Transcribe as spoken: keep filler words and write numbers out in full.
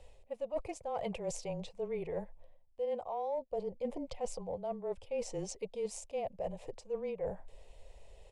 If the book is not interesting to the reader, then in all but an infinitesimal number of cases it gives scant benefit to the reader.